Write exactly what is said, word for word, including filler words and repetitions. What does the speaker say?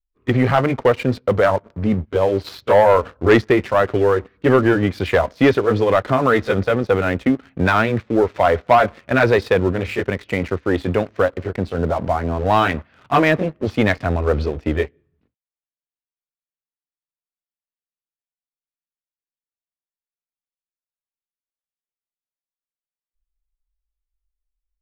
If you have any questions about the Bell Star Race Day Tricolor, give our Gear Geeks a shout. See us at Revzilla dot com or eight seven seven, seven nine two, nine four five five. And as I said, we're going to ship and exchange for free, so don't fret if you're concerned about buying online. I'm Anthony. We'll see you next time on Revzilla T V.